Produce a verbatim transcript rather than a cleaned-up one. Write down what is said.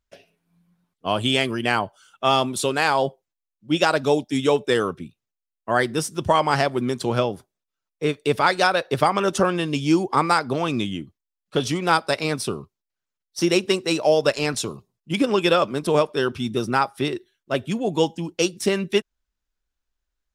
Oh, he angry now. Um, so now we got to go through your therapy. All right. This is the problem I have with mental health. If if I gotta, if I'm gonna turn into you, I'm not going to you because you're not the answer. See, they think they all the answer. You can look it up. Mental health therapy does not fit. Like you will go through eight, ten, fifty